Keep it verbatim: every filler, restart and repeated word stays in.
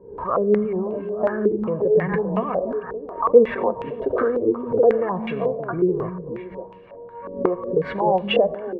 are new and independent art. In short, to create a national music. If the small check